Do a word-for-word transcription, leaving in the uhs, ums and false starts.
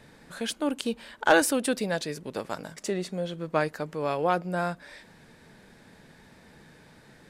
Sznurki, ale są ciut inaczej zbudowane. Chcieliśmy, żeby bajka była ładna.